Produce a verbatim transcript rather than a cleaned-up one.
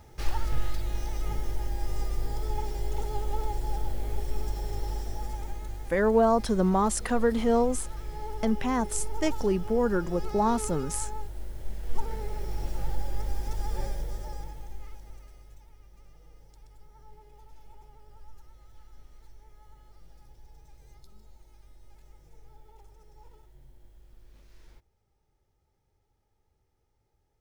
Farewell to the moss-covered hills and paths thickly bordered with blossoms.